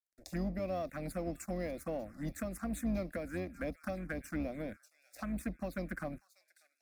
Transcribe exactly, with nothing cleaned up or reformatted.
기후변화 당사국 총회에서 이천삼십 년까지 메탄 배출량을 삼십 퍼센트 감